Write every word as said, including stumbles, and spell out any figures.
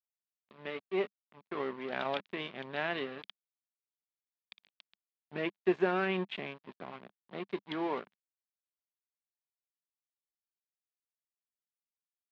make it into a reality, and that is make design changes on it. Make it yours.